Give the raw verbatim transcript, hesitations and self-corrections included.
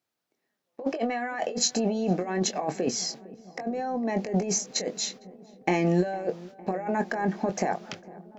Bukit Merah H D B Branch Office, Tamil Methodist Church, and Le Peranakan Hotel.